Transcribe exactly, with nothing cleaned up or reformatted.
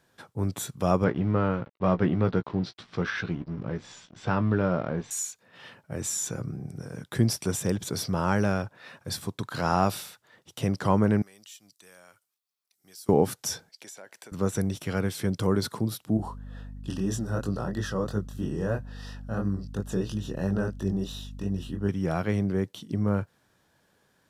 und war aber immer, war aber immer der Kunst verschrieben, als Sammler, als, als ähm, äh, Künstler selbst, als Maler, als Fotograf. Ich kenne kaum einen Menschen, der mir so oft gesagt hat, was er nicht gerade für ein tolles Kunstbuch gelesen hat und angeschaut hat wie er. Ähm, tatsächlich einer, den ich, den ich über die Jahre hinweg immer